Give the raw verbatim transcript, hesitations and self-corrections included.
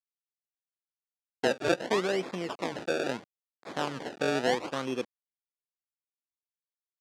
The virtual racing is confirmed. Come through, there's Sandy.